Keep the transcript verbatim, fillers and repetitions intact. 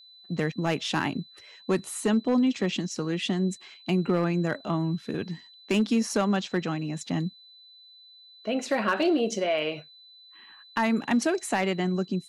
their light shine with simple nutrition solutions and growing their own food. Thank you so much for joining us, Jen. Thanks for having me today. I'm I'm so excited and looking